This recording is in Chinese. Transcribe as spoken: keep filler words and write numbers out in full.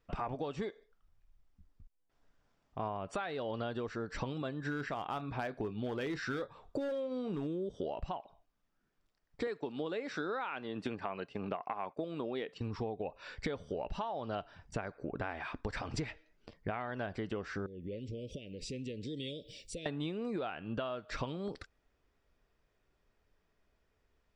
爬不过去。啊，再有呢，就是城门之上安排滚木雷石，弓弩火炮。这滚木雷石啊，您经常的听到啊，弓弩也听说过。这火炮呢，在古代啊不常见。然而呢，这就是袁崇焕的先见之明，在宁远的城